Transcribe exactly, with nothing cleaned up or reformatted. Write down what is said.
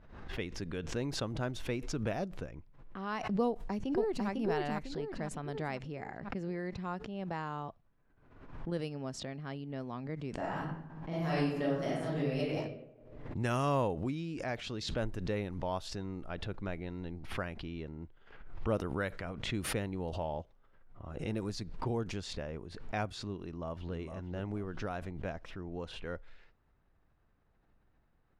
fate's a good thing. Sometimes fate's a bad thing. I well, I think we were talking about it actually, Chris, on the drive here, because we were talking about living in Worcester and how you no longer do that, and how you've no plans on doing it again. No, we actually spent the day in Boston. I took Megan and Frankie and brother Rick out to Faneuil Hall, uh, and it was a gorgeous day. It was absolutely lovely. lovely. And then we were driving back through Worcester.